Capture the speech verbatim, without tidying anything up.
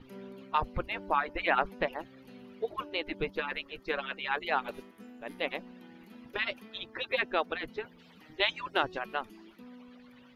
अपने फायदे आस्तै उन्ने दे बेचारे गी चराने आह्ले आदमी कन्नै मैं इक गै कमरे च नेईं होना चाह्न्नां।